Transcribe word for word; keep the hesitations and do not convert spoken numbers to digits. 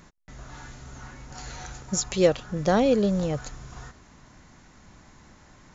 сбер да или нет